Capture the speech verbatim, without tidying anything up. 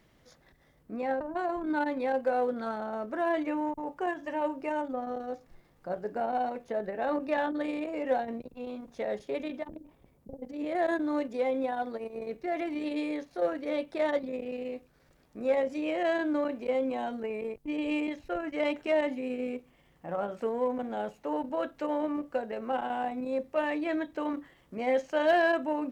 Negauna, negauna, braliukas draugelas, kad gaučiau draugelį raminčią širdį, dienų dienelį per visų viekelį, ne vienų dienelį visų viekelį, razumnas tu būtum, kad mani paimtum, mes abu